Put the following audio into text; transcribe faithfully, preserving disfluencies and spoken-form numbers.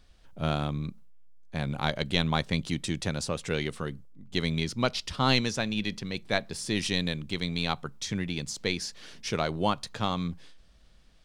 Um, and I, again, my thank you to Tennis Australia for giving me as much time as I needed to make that decision and giving me opportunity and space should I want to come